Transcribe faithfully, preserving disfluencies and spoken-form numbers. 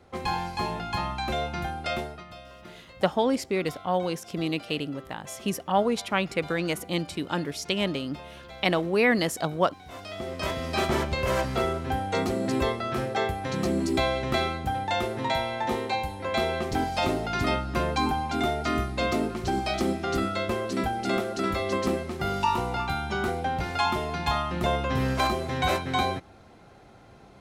The Holy Spirit is always communicating with us. He's always trying to bring us into understanding and awareness of what